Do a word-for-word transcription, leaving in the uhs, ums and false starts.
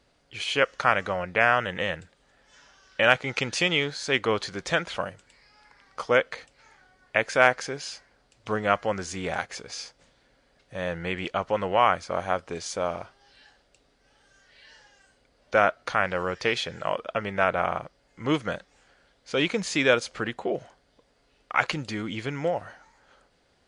your ship kind of going down and in. And I can continue, say go to the tenth frame. Click, x-axis, bring up on the z-axis. And maybe up on the y. So I have this, uh, that kind of rotation. I mean that uh, movement. So you can see that it's pretty cool. I can do even more.